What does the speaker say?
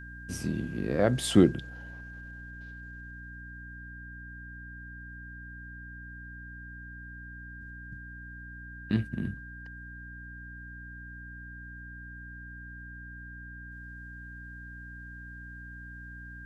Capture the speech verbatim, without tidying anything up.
É absurdo. Uhum.